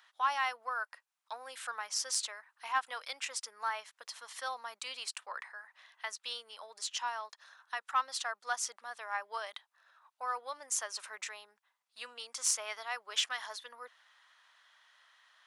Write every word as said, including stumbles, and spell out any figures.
Why I work only for my sister. I have no interest in life but to fulfill my duties toward her. As being the oldest child, I promised our Blessed Mother I would. Or a woman says of her dream, "You mean to say that I wish my husband were..."